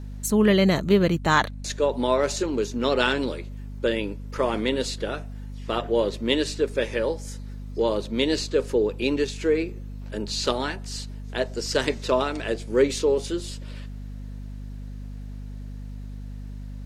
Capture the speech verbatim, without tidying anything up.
சூழல் என விவரித்தார். Scott Morrison was not only being Prime Minister but was Minister for Health, was Minister for Industry and Science at the same time as Resources.